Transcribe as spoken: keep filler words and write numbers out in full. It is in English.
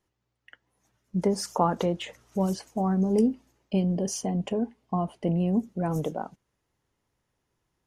This cottage was formerly in the centre of the new roundabout.